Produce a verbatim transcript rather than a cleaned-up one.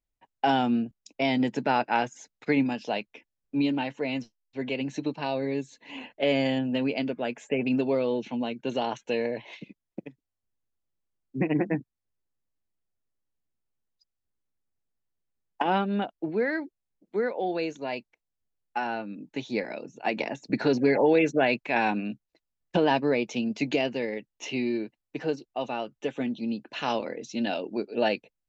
Um, and it's about us pretty much like me and my friends were getting superpowers, and then we end up like saving the world from like disaster. Um, we're we're always like um the heroes, I guess, because we're always like um collaborating together to because of our different unique powers, you know. We're like